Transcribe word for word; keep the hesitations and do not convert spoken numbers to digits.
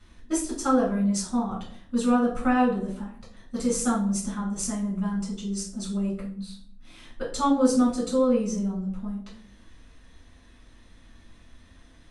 Mister Tulliver, in his heart, was rather proud of the fact that his son was to have the same advantages as Wakem's. But Tom was not at all easy on the point.